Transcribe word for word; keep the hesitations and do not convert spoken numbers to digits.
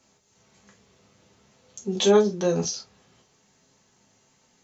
джаз денс